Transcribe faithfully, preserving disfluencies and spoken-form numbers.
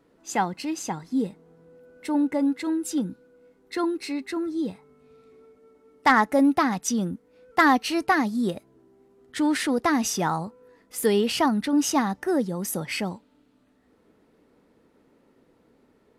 小枝小叶，中根中茎，中枝中叶，大根大茎，大枝大叶，株数大小，随上中下各有所受。